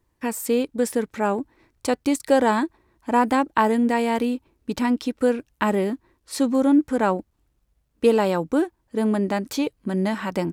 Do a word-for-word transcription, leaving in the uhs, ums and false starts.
माखासे बोसोरफ्राव छत्तीसगढ़आ रादाब आरोंदायारि बिथांखिफोर आरो सुबुरुनफोराव बेलायावबो रोंमोन्दांथि मोननो हादों।